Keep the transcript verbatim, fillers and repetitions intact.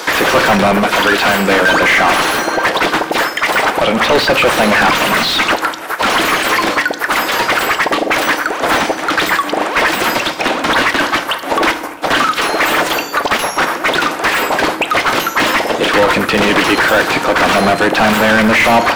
to click on them every time they are in the shop. But until such a thing happens, it will continue to be correct to click on them every time they're in the shop.